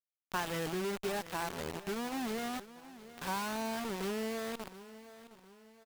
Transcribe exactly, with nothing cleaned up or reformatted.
Hallelujah, hallelujah, hallelujah.